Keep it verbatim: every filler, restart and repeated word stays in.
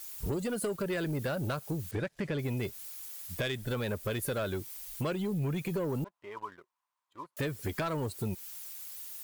భోజన సౌకర్యాల మీద నాకు విరక్తి కలిగింది. దరిద్రమైన పరిసరాలు మరియు మురికిగా ఉన్న టేబుళ్లు చూస్తే వికారం వస్తుంది.